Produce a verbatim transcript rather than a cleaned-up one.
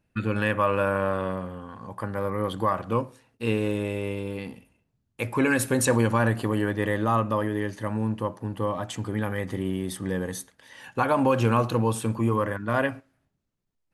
Andato al Nepal, eh, ho cambiato proprio sguardo e, e quella è un'esperienza che voglio fare perché voglio vedere l'alba, voglio vedere il tramonto appunto a cinquemila metri sull'Everest. La Cambogia è un altro posto in cui io vorrei andare.